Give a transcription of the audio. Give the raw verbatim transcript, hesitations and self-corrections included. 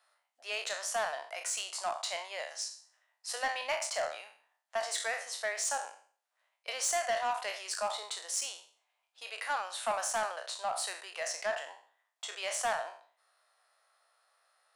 The age of a salmon exceeds not ten years. So let me next tell you that his growth is very sudden. It is said that after he has got into the sea, he becomes from a salmonlet not so big as a gudgeon to be a salmon